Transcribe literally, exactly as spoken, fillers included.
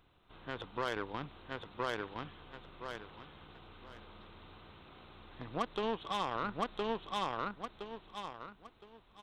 There's a brighter one. There's a brighter one. There's a brighter one. There's a brighter one. And what those are, what those are, what those are, what those are.